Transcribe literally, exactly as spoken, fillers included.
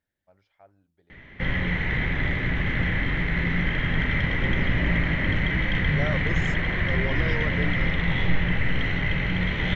ملوش حل بلاد. لا بص، والله هو اللي